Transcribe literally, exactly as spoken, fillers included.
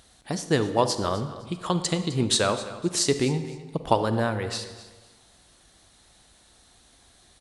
As there was none, he contented himself with sipping Apollinaris.